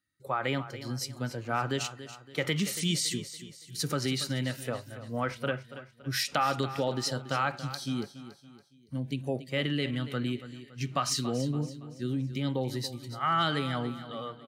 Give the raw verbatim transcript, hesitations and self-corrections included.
quarenta, duzentas e cinquenta jardas, que é até difícil você fazer isso na N F L, né? Mostra o estado atual desse ataque, que não tem qualquer elemento ali de passe longo. Eu entendo a ausência do Keenan Allen, a, a